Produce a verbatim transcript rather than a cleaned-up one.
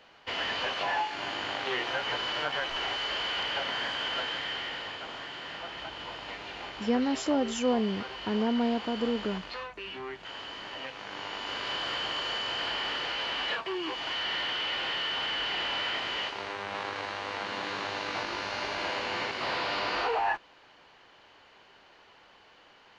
Я нашла Джонни, она моя подруга.